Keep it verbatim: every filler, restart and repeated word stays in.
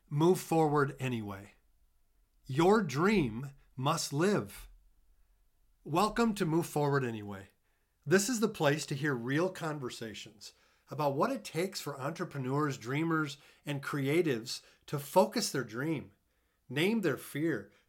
Move forward anyway. Your dream must live. Welcome to Move Forward Anyway. This is the place to hear real conversations about what it takes for entrepreneurs, dreamers, and creatives to focus their dream, name their fear,